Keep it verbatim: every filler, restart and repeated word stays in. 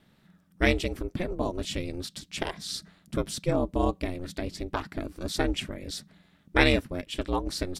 ranging from pinball machines to chess to obscure board games dating back over the centuries, many of which had long since